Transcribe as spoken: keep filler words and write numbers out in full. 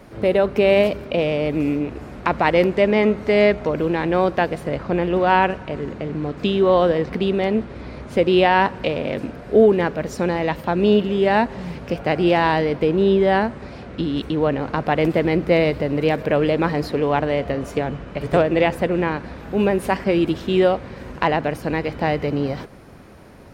pero que eh, aparentemente por una nota que se dejó en el lugar, el, el motivo del crimen sería eh, una persona de la familia que estaría detenida y, y bueno, aparentemente tendría problemas en su lugar de detención. Esto vendría a ser una, un mensaje dirigido a la persona que está detenida.